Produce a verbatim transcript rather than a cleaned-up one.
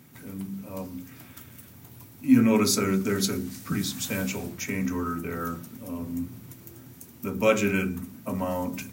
And um, you'll notice there, there's a pretty substantial change order there. Um, the budgeted amount